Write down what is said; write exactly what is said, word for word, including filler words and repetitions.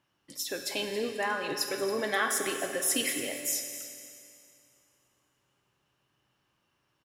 It's to obtain new values for the luminosity of the Cepheids.